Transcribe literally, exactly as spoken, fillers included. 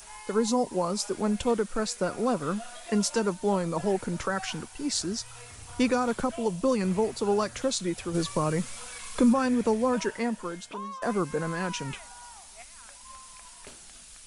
The result was that when Toda pressed that lever, instead of blowing the whole contraption to pieces, he got a couple of billion volts of electricity through his body, combined with a larger amperage than has ever been imagined.